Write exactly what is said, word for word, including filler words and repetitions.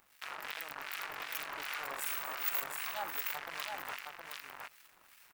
questo, questo, questo, questo, questo, questo, questo, questo, questo, questo, questo,